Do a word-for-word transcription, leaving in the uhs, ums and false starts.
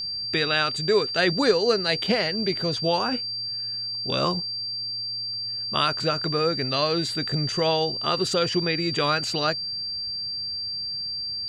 be allowed to do it. They will and they can, because why? Well, Mark Zuckerberg and those that control other social media giants like